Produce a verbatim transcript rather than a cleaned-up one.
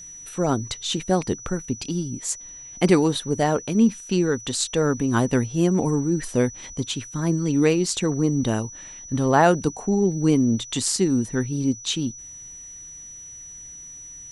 front, she felt at perfect ease, and it was without any fear of disturbing either him or Reuther that she finally raised her window and allowed the cool wind to soothe her heated cheek.